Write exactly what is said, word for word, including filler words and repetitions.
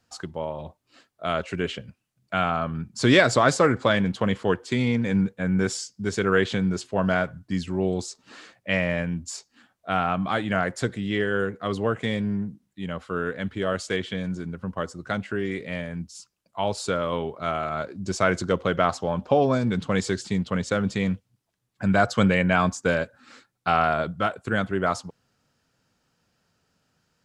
basketball uh, tradition. Um, so yeah, so I started playing in twenty fourteen in, in this, this iteration, this format, these rules. And, um, I, you know, I took a year, I was working, you know, for N P R stations in different parts of the country, and also, uh, decided to go play basketball in Poland in twenty sixteen, twenty seventeen. And that's when they announced that, uh, three on three basketball